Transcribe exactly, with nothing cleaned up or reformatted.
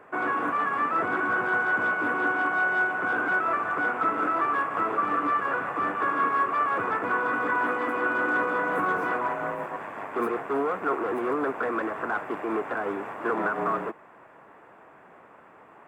ជំរាបសួរលោកអ្នកនាងនិងប្រិយមិត្តអ្នកស្ដាប់ជាទីមេត្រីលំដាប់ត